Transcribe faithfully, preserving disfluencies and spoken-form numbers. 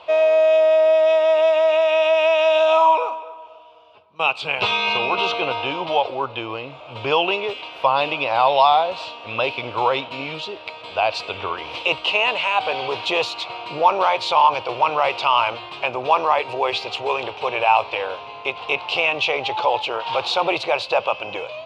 My town. So we're just gonna do what we're doing, building it, finding allies, and making great music. That's the dream. It can happen with just one right song at the one right time and the one right voice that's willing to put it out there. It, it can change a culture, but somebody's got to step up and do it.